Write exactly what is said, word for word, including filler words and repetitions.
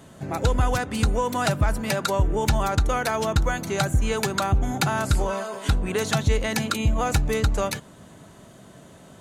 My oh my weppy, woman, if ask me about woman, I thought I was prank till I see it with my own eyes. Relationship any in hospital.